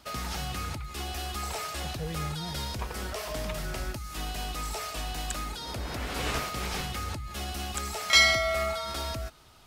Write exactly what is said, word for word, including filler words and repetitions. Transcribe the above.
Sabihin niya.